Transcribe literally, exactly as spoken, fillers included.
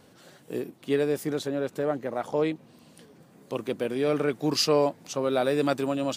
Eh, quiere decir el señor Esteban que Rajoy, porque perdió el recurso sobre la ley de matrimonio